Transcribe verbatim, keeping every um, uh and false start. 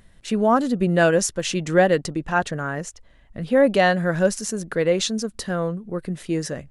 She wanted to be noticed, but she dreaded to be patronized, and here again her hostess's gradations of tone were confusing.